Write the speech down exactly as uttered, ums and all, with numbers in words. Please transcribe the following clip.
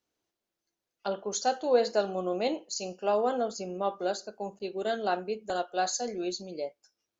Al costat oest del monument s'inclouen els immobles que configuren l'àmbit de la plaça Lluís Millet.